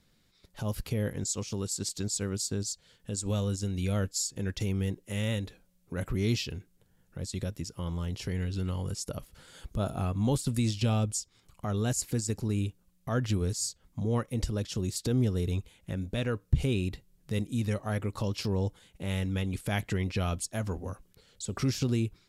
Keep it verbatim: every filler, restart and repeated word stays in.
healthcare and social assistance services, as well as in the arts, entertainment, and recreation, right? So you got these online trainers and all this stuff. But uh, most of these jobs are less physically arduous, more intellectually stimulating, and better paid than either agricultural and manufacturing jobs ever were. So crucially,